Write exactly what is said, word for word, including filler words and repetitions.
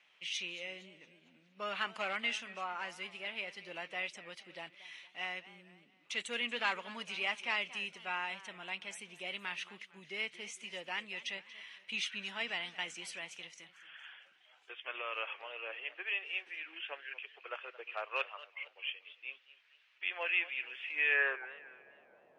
با همکارانشون با اعضای دیگر هیئت دولت در ارتباط بودن. چطور این رو در واقع مدیریت کردید و احتمالاً کسی دیگری مشکوک بوده تستی دادن یا چه پیش بینی هایی برای این قضیه صورت گرفته؟ بسم الله الرحمن الرحیم. ببینید این ویروس همونجور که خب بالاخره به کرات هم شما شنیدین، بیماری ویروسی